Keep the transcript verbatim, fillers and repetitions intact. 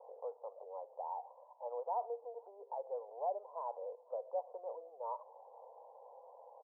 or something like that. And without missing a beat, I just let him have it, but definitely not